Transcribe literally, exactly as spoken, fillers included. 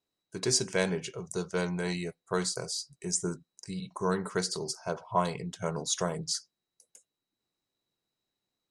The disadvantage of the Verneuil process is that the grown crystals have high internal strains.